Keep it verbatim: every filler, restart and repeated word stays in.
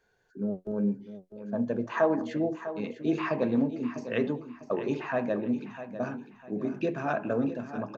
فنون. فانت بتحاول تشوف ايه الحاجه اللي ممكن تسعده او ايه الحاجه اللي ممكن تحبها، وبتجيبها لو انت في مقام